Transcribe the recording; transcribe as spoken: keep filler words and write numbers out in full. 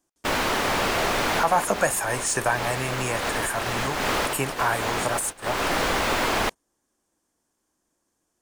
Pa fath o bethau sydd angen i ni edrych arnyn nhw cyn ail-ddrafftio?